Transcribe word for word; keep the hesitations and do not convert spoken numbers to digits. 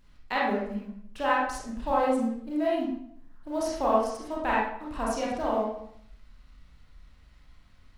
everything, traps and poison, in vain, and was forced to fall back on Passy after all.